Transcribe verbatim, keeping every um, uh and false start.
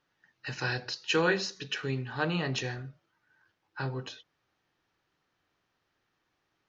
If I had the choice between honey and jam, I would